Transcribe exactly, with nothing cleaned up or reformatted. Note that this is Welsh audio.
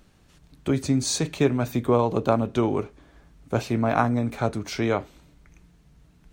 Dwyt ti'n sicr methu gweld o dan y dŵr, felly mae angen cadw trio.